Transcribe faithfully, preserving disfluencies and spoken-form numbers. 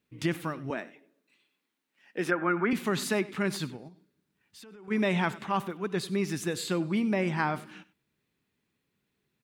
different way. Is that when we forsake principle, so that we may have profit, what this means is that so we may have